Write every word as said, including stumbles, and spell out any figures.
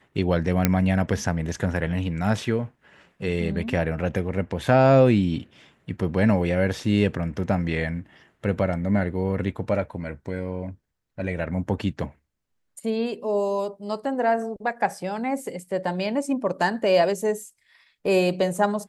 Igual de mal mañana pues también descansaré en el gimnasio, eh, me Mm. quedaré un rato reposado y, y pues bueno, voy a ver si de pronto también preparándome algo rico para comer puedo alegrarme un poquito. Sí, o no tendrás vacaciones, este también es importante. A veces eh, pensamos